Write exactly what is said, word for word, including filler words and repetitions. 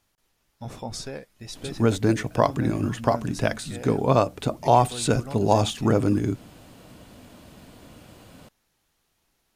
residential property owners' property taxes go up to offset the lost revenue